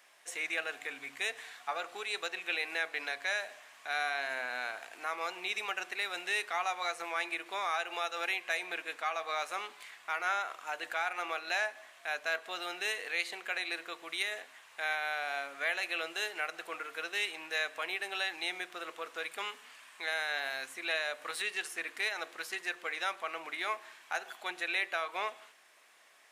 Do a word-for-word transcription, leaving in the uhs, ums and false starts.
செய்தியாளர் கேள்விக்கு அவர் கூறிய பதில்கள் என்ன அப்படின்னாக்க, நாம் வந்து நீதிமன்றத்திலே வந்து கால அவகாசம் வாங்கியிருக்கோம், ஆறு மாதம் வரை டைம் இருக்குது கால அவகாசம். ஆனால் அது காரணம் அல்ல. தற்போது வந்து ரேஷன் கடையில் இருக்கக்கூடிய வேலைகள் வந்து நடந்து கொண்டிருக்கிறது. இந்த பணியிடங்களை நியமிப்பதில் பொறுத்த வரைக்கும் சில ப்ரொசீஜர்ஸ் இருக்குது. அந்த ப்ரொசீஜர் படி தான் பண்ண முடியும். அதுக்கு கொஞ்சம் லேட் ஆகும்.